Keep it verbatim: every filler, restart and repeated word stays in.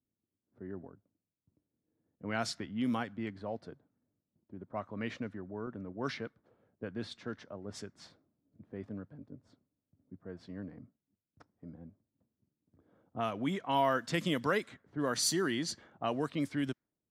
for your word. And we ask that you might be exalted through the proclamation of your word and the worship that this church elicits in faith and repentance. We pray this in your name. Amen. Uh, we are taking a break through our series, uh, working through the